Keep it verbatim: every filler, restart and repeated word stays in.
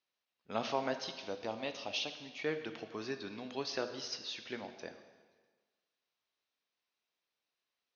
L'informatique va permettre à chaque mutuelle de proposer de nombreux services supplémentaires.